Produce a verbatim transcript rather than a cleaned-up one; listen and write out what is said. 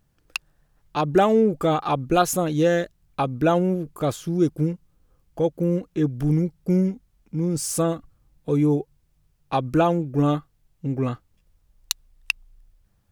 Ablan ka ablasan yɛ ablan ka su ekun kɔkun ebunu kun nu san oyo ablan ngwlan ngwlan.